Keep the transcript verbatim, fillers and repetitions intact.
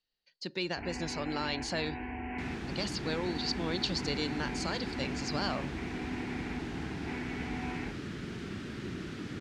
to be that business online. So I guess we're all just more interested in that side of things as well.